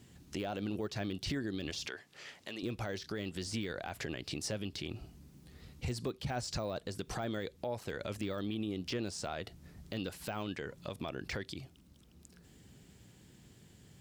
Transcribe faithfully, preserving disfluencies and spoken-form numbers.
the Ottoman wartime interior minister, and the empire's grand vizier after nineteen seventeen. His book casts Talat as the primary author of the Armenian genocide and the founder of modern Turkey.